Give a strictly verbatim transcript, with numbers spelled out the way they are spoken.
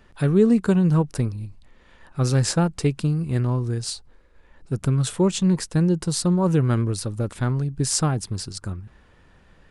I really couldn't help thinking, as I sat taking in all this, that the misfortune extended to some other members of that family besides Missus Gunn.